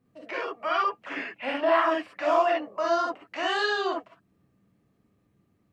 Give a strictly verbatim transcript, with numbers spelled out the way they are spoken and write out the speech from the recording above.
Goop boop, and now it's going boop goop.